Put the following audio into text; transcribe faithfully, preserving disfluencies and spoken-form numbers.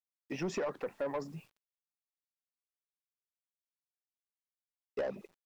جوسي اكتر، فاهم قصدي؟ يعني